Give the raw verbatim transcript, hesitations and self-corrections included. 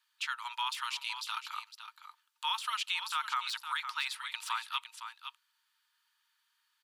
on boss rush games dot com. boss rush games dot com is a great place where you can find up and find up